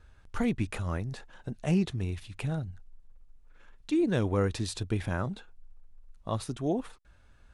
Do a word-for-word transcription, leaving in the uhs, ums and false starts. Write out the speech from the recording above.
Pray be kind, and aid me if you can." "Do you know where it is to be found?" asked the dwarf.